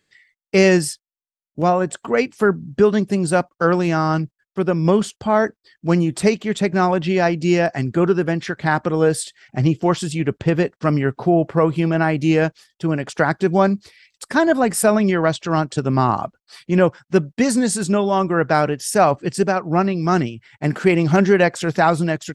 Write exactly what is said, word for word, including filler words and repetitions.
is while it's great for building things up early on, for the most part, when you take your technology idea and go to the venture capitalist and he forces you to pivot from your cool pro-human idea to an extractive one, it's kind of like selling your restaurant to the mob. You know, the business is no longer about itself. It's about running money and creating one hundred X or one thousand X